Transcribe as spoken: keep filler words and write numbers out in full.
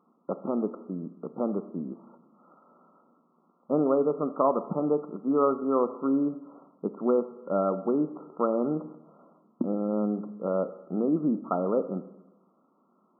appendices. appendices. Anyway, this one's called Appendix zero zero three. It's with uh, Waste Friend and uh, Navy pilot and